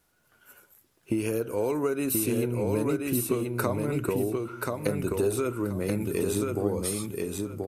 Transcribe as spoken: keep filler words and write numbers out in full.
He had already he seen had already many people come and go, and the desert remained as it was.